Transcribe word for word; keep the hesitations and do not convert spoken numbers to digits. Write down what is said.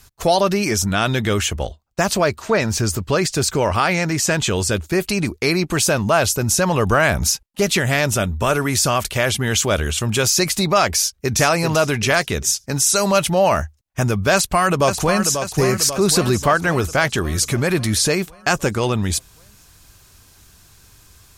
Quality is non-negotiable. That's why Quince is the place to score high-end essentials at fifty to eighty percent less than similar brands. Get your hands on buttery soft cashmere sweaters from just sixty bucks, Italian leather jackets, and so much more. And the best part about best Quince, part about they Quince, exclusively partner with factories committed to safe, ethical, and responsible